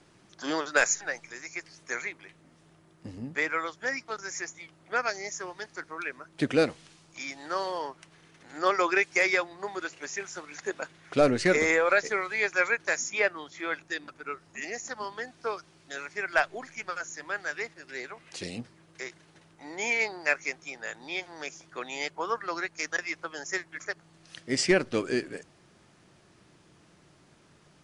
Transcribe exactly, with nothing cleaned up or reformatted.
tuvimos una cena en que les dije, esto es terrible. Uh-huh. Pero los médicos desestimaban en ese momento el problema. Sí, claro. Y no, no logré que haya un número especial sobre el tema. Claro, es cierto. Eh, Horacio Rodríguez Larreta sí anunció el tema, pero en ese momento, me refiero a la última semana de febrero, sí. eh, ni en Argentina, ni en México, ni en Ecuador logré que nadie tome en serio el tema. Es cierto. Eh,